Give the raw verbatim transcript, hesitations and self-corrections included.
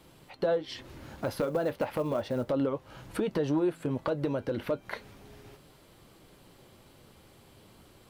يحتاج الثعبان يفتح فمه عشان يطلعه. في تجويف في مقدمة الفك